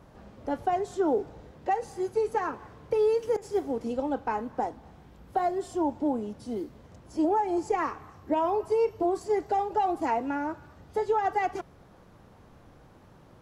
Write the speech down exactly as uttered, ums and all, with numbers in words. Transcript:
的分数跟实际上第一次市府提供的版本分数不一致。请问一下，容积不是公共财吗？这句话在台。